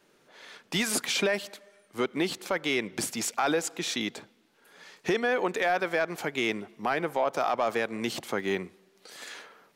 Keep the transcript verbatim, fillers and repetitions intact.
Dieses Geschlecht wird nicht vergehen, bis dies alles geschieht. Himmel und Erde werden vergehen, meine Worte aber werden nicht vergehen.